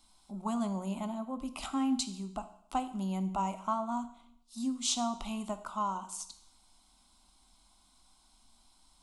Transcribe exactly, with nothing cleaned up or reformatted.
willingly, and I will be kind to you, but fight me, and by Allah, you shall pay the cost.